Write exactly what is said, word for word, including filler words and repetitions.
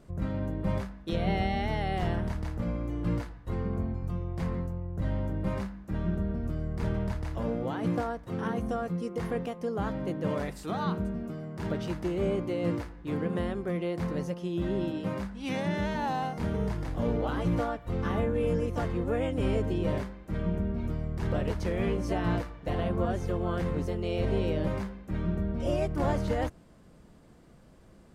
Yeah. Oh, I thought, I thought you'd forget to lock the door. It's locked. But you didn't. You remembered it was a key. Yeah. Oh, I thought, I really thought you were an idiot. But it turns out that I was the one who's an idiot. It was just